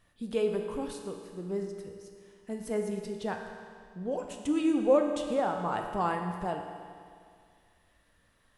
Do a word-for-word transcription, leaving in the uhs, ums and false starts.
He gave a cross look to the visitors, and says he to Jack, "What do you want here, my fine fellow?"